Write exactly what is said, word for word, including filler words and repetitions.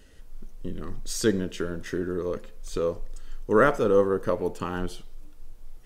you know, signature intruder look. So we'll wrap that over a couple of times.